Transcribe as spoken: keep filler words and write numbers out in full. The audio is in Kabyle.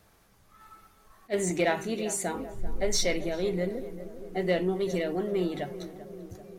Ad zegreɣ tilisa, ad cergeɣ ilel, ad rnuɣ igrawen ma ilaq.